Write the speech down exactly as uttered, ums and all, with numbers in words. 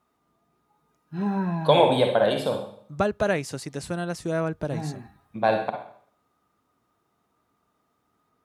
¿Cómo Villa Paraíso? Valparaíso, si te suena la ciudad de Valparaíso. Valpa.